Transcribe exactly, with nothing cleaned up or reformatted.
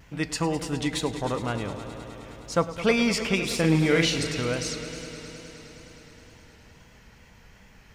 the tool to the Jigsaw product manual. So please keep sending your issues to us.